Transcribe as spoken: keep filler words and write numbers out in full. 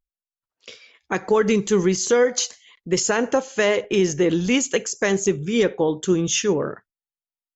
According to research, the Santa Fe is the least expensive vehicle to insure.